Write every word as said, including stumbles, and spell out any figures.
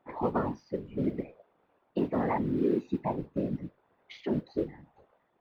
province du et dans la municipalité de Chonqing.